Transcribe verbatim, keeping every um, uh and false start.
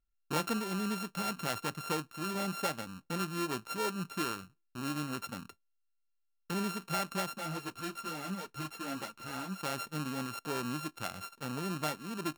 Welcome to Indian Music Podcast, episode three one seven, interview with Jordan Peer, leaving Richmond. Indian Music Podcast now has a Patreon at patreon dot com slash indie underscore musiccast, and we invite you to become